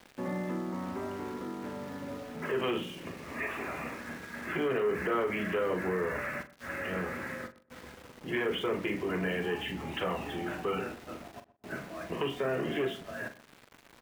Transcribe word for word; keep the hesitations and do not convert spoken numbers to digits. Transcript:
It was, you know, a dog-eat-dog world. Uh, you have some people in there that you can talk to, but most times you just